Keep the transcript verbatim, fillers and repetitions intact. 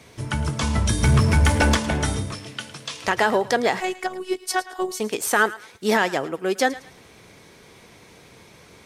大家好，今日係九月七號星期三，以下由陸女真